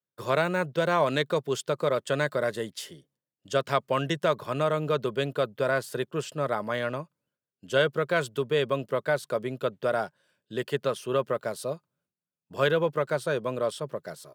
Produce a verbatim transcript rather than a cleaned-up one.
ଘରାନା ଦ୍ୱାରା ଅନେକ ପୁସ୍ତକ ରଚନା କରାଯାଇଛି, ଯଥା ପଣ୍ଡିତ ଘନରଙ୍ଗ ଦୁବେଙ୍କ ଦ୍ୱାରା ଶ୍ରୀକୃଷ୍ଣ ରାମାୟଣ, ଜୟପ୍ରକାଶ ଦୁବେ ଏବଂ ପ୍ରକାଶ କବିଙ୍କ ଦ୍ୱାରା ଲିଖିତ ସୁରପ୍ରକାଶ, ଭୈରବ ପ୍ରକାଶ ଏବଂ ରସପ୍ରକାଶ ।